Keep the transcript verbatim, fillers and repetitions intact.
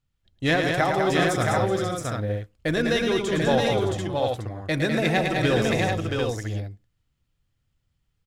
Yeah, yeah, the Cowboys, yeah, on, the Cowboys on Sunday. And then, and then they, go to, and then they go to Baltimore. And then, and they, have the Bills, they have the Bills again.